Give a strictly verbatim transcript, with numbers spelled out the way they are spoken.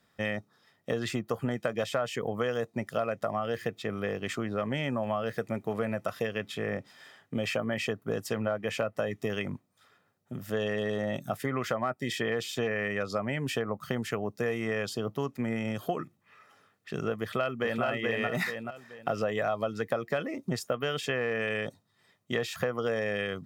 איזושהי תוכנית הגשה שעוברת, נקרא לה את המערכת של רישוי זמין, או מערכת מקוונת אחרת שמשמשת בעצם להגשת ההיתרים. ואפילו שמעתי שיש יזמים שלוקחים שירותי סרטוט מחול, שזה בכלל בעיניי הזיה, אבל זה כלכלי. מסתבר שיש חבר'ה